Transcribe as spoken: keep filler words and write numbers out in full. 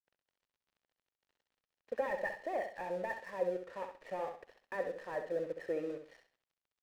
So guys, that's it. Um, that's how you cut, chop, add a title in between